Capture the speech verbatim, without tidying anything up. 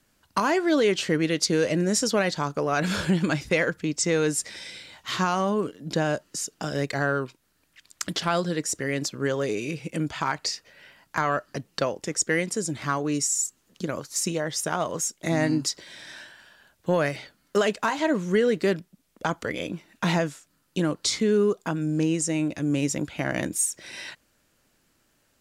I really attribute it to, and this is what I talk a lot about in my therapy too, is how does uh, like our childhood experience really impact our adult experiences and how we, you know, see ourselves. And mm. boy, like I had a really good upbringing. I have, you know, two amazing, amazing parents.